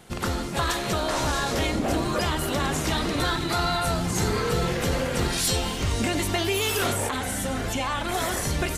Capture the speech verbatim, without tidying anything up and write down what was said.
Pato Aventuras las llamamos. Grandes peligros, asociarlos.